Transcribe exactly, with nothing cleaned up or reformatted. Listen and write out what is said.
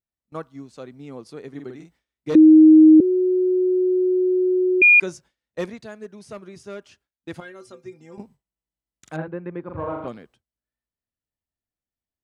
not you, sorry, me also, everybody, get because every time they do some research, they find out something new, and then they make a product on it.